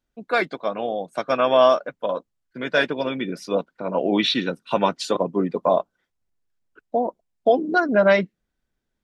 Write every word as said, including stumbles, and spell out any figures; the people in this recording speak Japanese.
深海とかの魚は、やっぱ、冷たいところの海で育った魚美味しいじゃん。ハマチとかブリとか。ほ、こんなんじゃない